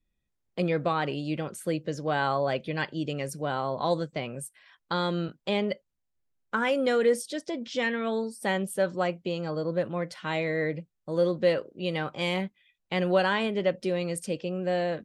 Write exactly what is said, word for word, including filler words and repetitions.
in your body. You don't sleep as well, like you're not eating as well, all the things. Um, and I noticed just a general sense of like being a little bit more tired, a little bit, you know, eh. And what I ended up doing is taking the